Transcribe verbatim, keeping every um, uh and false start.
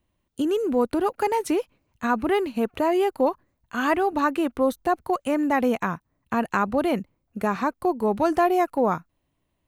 ᱤᱧᱤᱧ ᱵᱚᱛᱚᱨᱚᱜ ᱠᱟᱱᱟ ᱡᱮ ᱟᱵᱚᱨᱮᱱ ᱦᱮᱯᱨᱟᱣᱤᱭᱟᱹ ᱠᱚ ᱟᱨᱦᱚᱸ ᱵᱷᱟᱜᱮ ᱯᱨᱚᱥᱛᱟᱵᱽ ᱠᱚ ᱮᱢ ᱫᱟᱲᱮᱭᱟᱜᱼᱟ ᱟᱨ ᱟᱵᱚᱨᱮᱱ ᱜᱟᱦᱟᱠ ᱠᱚ ᱜᱚᱵᱚᱞ ᱫᱟᱲᱮ ᱟᱠᱚᱣᱟ ᱾